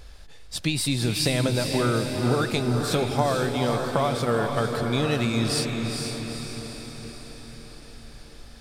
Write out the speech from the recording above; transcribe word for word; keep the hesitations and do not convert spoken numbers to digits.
species of salmon that we're working so hard, you know, across our, our communities